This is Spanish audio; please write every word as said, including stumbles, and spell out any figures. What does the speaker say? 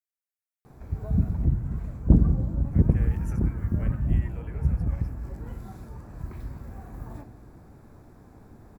Ok, esa es muy buena. ¿Y los libros en español?